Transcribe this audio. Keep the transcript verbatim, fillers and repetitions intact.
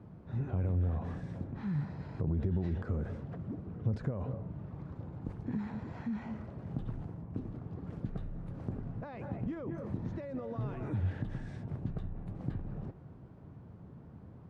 I don't know. But we did what we could. Let's go. Hey, you! Stay in the line!